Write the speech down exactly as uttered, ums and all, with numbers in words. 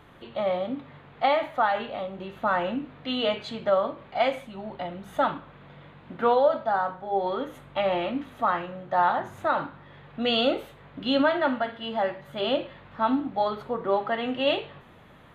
and fi and define the the sum sum. Draw the balls and find the sum. Means given number की help से हम balls को draw करेंगे